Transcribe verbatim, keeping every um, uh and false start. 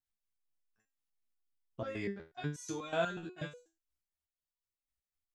طيب السؤال